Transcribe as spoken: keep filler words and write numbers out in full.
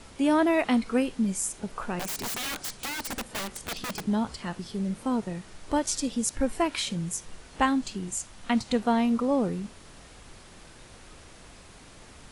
The honor and greatness of Christ is not due to the fact that he did not have a human father, but to his perfections, bounties, and divine glory.